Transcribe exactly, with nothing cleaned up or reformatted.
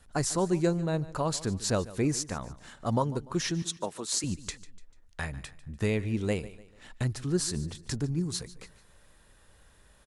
I saw the young man cast himself face down among the cushions of a seat, and there he lay and listened to the music.